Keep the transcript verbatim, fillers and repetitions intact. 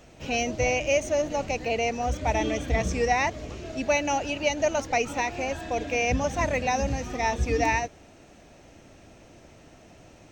Gente, eso es lo que queremos para nuestra ciudad y bueno, ir viendo los paisajes porque hemos arreglado nuestra ciudad.